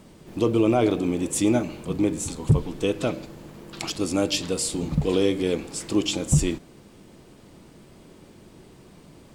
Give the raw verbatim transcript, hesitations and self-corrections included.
Dobilo nagradu medicina od Medicinskog fakulteta, što znači da su kolege, stručnjaci